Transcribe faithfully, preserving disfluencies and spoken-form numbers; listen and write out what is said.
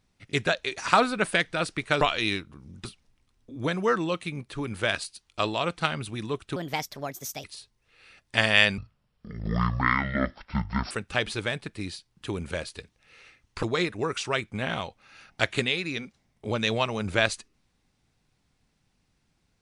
It, how does it affect us? Because when we're looking to invest, a lot of times we look to invest towards the states. And we may look to different types of entities to invest in. The way it works right now, a Canadian, when they want to invest